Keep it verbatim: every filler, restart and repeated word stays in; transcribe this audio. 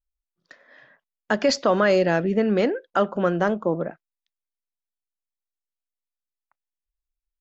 Aquest home era, evidentment, el comandant Cobra.